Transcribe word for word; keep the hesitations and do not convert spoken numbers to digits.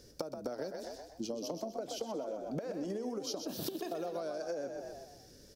pas de barrette. J'entends pas le chant là. Ben, il est où le chant? Alors, euh, euh,